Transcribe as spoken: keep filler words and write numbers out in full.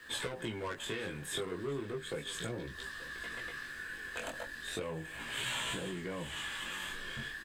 sculpting marks in, so it really looks like stone. So, there you go.